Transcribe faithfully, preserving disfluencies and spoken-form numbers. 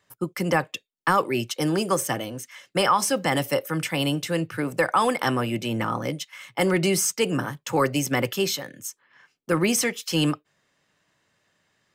who conduct outreach in legal settings may also benefit from training to improve their own M O U D knowledge and reduce stigma toward these medications. The research team